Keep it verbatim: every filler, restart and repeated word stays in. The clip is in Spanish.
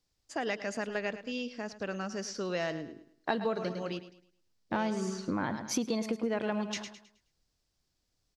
Sale a cazar lagartijas, pero no se sube al, Al al borde. murito. Ay, Es mal. Sí, tienes que cuidarla mucho.